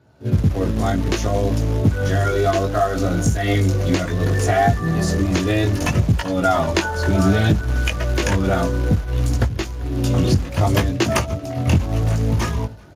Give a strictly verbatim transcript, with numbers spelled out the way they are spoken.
For the climate control, generally all the cars are the same. You have a little tab, you squeeze it in, pull it out. Squeeze it in, pull it out. I'm just gonna come in.